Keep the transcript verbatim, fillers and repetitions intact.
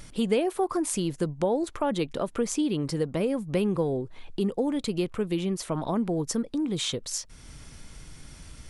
He therefore conceived the bold project of proceeding to the Bay of Bengal in order to get provisions from on board some English ships.